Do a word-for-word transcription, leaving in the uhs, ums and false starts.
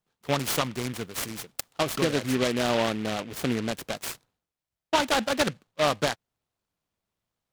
twenty-some games of the season. How scared are you right now on uh, with some of your Mets bets? Well, I got, I got a uh, bet.